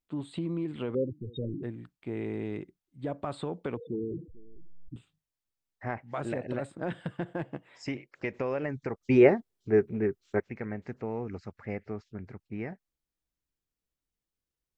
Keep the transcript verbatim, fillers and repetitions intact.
tu símil reverso, o sea, el que ya pasó, pero que Ajá, va hacia la, la- atrás. sí, que toda la entropía de, de prácticamente todos los objetos, la entropía,